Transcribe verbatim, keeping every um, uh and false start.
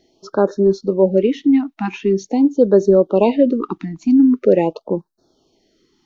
Оскарження судового рішення першої інстанції без його перегляду в апеляційному порядку.